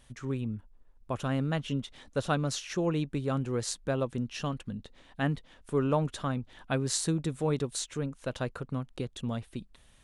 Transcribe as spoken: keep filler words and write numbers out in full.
dream, but I imagined that I must surely be under a spell of enchantment, and for a long time I was so devoid of strength that I could not get to my feet.